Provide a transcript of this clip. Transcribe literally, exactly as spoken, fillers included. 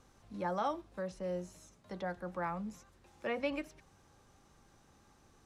yellow versus the darker browns, but I think it's